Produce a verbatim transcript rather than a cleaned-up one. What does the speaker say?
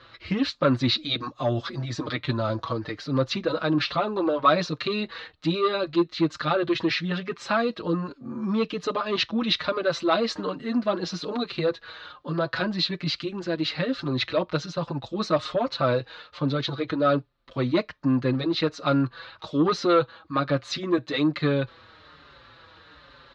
hilft man sich eben auch in diesem regionalen Kontext. Und man zieht an einem Strang und man weiß, okay, der geht jetzt gerade durch eine schwierige Zeit und mir geht es aber eigentlich gut, ich kann mir das leisten und irgendwann ist es umgekehrt und man kann sich wirklich gegenseitig helfen. Und ich glaube, das ist auch ein großer Vorteil von solchen regionalen Projekten, denn wenn ich jetzt an große Magazine denke,